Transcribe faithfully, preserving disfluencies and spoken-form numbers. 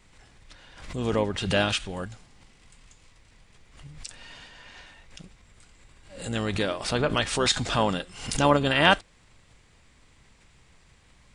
Move it over to dashboard. And there we go. So I've got my first component. Now what I'm going to add